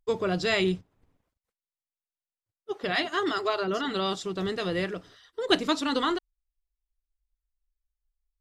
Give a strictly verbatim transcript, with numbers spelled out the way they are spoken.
O con la J? Ok, ah ma guarda, allora andrò assolutamente a vederlo. Comunque ti faccio una domanda.